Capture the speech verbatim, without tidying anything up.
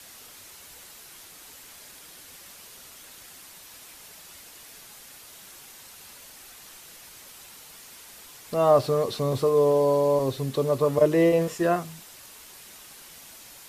No, sono, sono stato, sono tornato a Valencia